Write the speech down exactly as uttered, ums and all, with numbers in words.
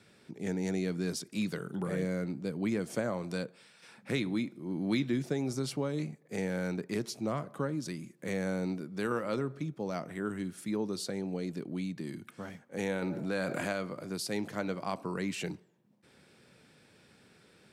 in any of this either. Right. And that we have found that, hey, we we do things this way, and it's not crazy. And there are other people out here who feel the same way that we do, right? And that have the same kind of operation.